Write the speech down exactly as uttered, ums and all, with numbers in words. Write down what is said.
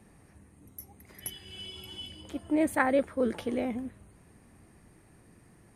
कितने सारे फूल खिले हैं।